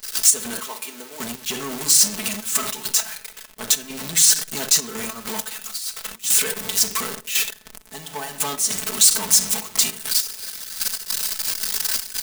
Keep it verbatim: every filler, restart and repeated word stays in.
At seven o'clock in the morning, General Wilson began the frontal attack by turning loose the artillery on a blockhouse, which threatened his approach, and by advancing the Wisconsin volunteers.